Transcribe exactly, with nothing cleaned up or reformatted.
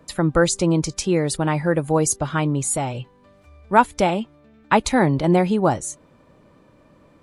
from bursting into tears when I heard a voice behind me say, "Rough day?" I turned, and there he was,